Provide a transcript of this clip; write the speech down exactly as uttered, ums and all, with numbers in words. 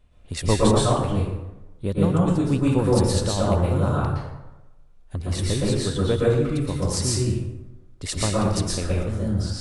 He spoke softly, yet not with the weak voice of startling loud, and his face was very beautiful to see, despite its pale thinness.